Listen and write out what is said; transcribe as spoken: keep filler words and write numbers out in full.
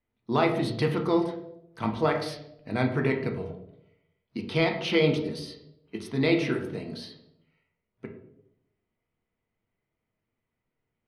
Life is difficult, complex, and unpredictable. You can't change this. It's the nature of things.